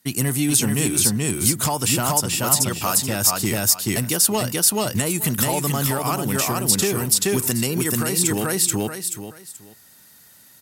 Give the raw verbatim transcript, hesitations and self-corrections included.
Interviews or news or news. You call the you shots call the on shots on your podcast, podcast queue. And guess what? And guess what? Now you can now call you them can on your auto insurance, auto insurance too, too with the Name Your Price tool.